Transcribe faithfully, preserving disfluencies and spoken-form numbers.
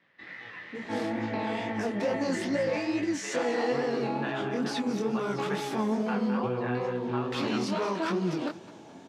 And then this lady said into the microphone, please welcome the